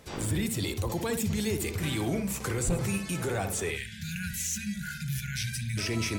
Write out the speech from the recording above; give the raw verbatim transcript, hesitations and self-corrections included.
Зрители, покупайте билетик. Триумф красоты и грации. Парад самых обворожительных женщин